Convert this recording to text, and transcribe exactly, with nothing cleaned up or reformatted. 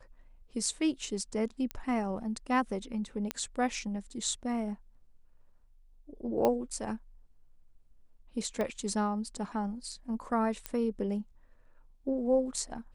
his features deadly pale and gathered into an expression of despair. "Walter!" He stretched his arms to Hans and cried feebly, "Walter!"